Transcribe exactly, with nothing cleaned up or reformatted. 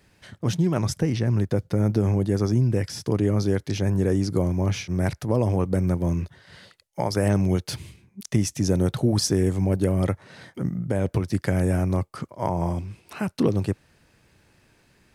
Most nyilván azt te is említetted, hogy ez az Index sztori azért is ennyire izgalmas, mert valahol benne van az elmúlt tíz-tizenöt-húsz év magyar belpolitikájának a, hát tulajdonképpen